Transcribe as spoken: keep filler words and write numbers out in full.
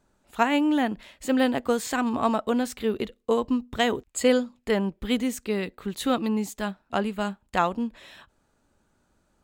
fra England simpelthen er gået sammen om at underskrive et åbent brev til den britiske kulturminister Oliver Dowden